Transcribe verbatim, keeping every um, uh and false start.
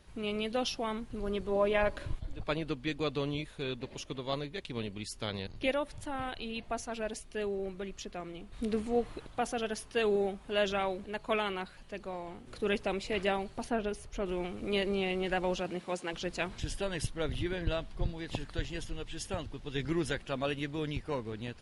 Nie, nie doszłam, bo nie było jak. Gdy pani dobiegła do nich, do poszkodowanych, w jakim oni byli stanie? Kierowca i pasażer z tyłu byli przytomni. Dwóch pasażer z tyłu leżał na kolanach tego, który tam siedział. Pasażer z przodu nie, nie, nie dawał żadnych oznak życia. Przystanek sprawdziłem lampką, mówię, czy ktoś nie stał na przystanku, po tych gruzach tam, ale nie było nikogo, nie?